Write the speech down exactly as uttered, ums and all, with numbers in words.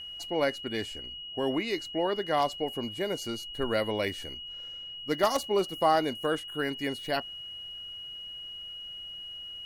Gospel Expedition, where we explore the gospel from Genesis to Revelation. The gospel is defined in First Corinthians chapter